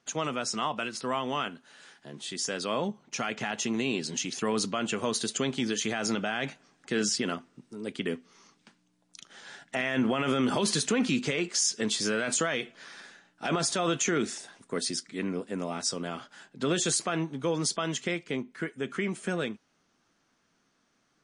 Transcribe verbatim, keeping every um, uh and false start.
Which one of us? And I'll bet it's the wrong one. And she says, oh, try catching these. And she throws a bunch of Hostess Twinkies that she has in a bag. Because, you know, like you do. And one of them, Hostess Twinkie cakes. And she said, that's right. I must tell the truth. Of course, he's in the, in the lasso now. Delicious spon- golden sponge cake and cre- the cream filling.